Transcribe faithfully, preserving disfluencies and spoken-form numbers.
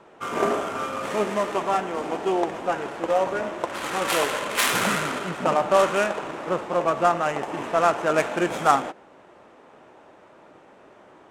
Po zmontowaniu modułu w stanie surowym wchodzą instalatorzy, rozprowadzana jest instalacja elektryczna